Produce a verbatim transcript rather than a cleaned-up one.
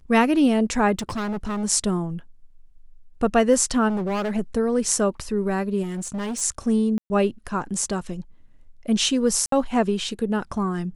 Raggedy Ann tried to climb upon the stone, but by this time the water had thoroughly soaked through Raggedy Ann's nice, clean, white cotton stuffing, and she was so heavy she could not climb.